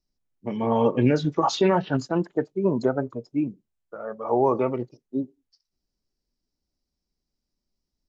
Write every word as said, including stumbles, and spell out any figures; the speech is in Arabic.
ما هو الناس بتروح سينا عشان سانت كاترين، جبل كاترين، فيبقى هو جبل كاترين.